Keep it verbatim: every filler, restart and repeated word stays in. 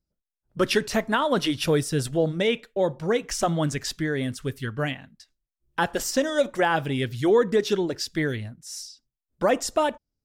But your technology choices will make or break someone's experience with your brand. At the center of gravity of your digital experience, Brightspot